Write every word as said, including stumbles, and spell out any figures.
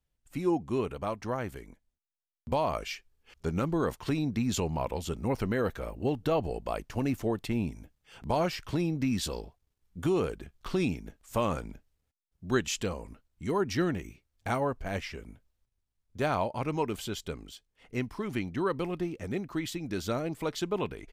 Feel good about driving. Bosch. The number of clean diesel models in North America will double by twenty fourteen. Bosch Clean Diesel. Good, clean, fun. Bridgestone. Your journey, our passion. Dow Automotive Systems. Improving durability and increasing design flexibility